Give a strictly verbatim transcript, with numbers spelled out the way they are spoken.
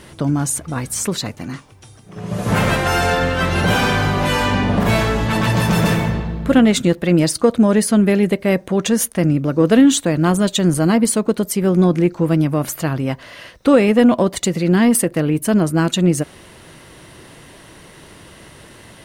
Томас Вајц. Слушајте не. Поранешниот премиер Скот Морисон вели дека е почестен и благодарен што е назначен за највисокото цивилно одликување во Австралија. Тој е еден од четиринаесет лица назначени за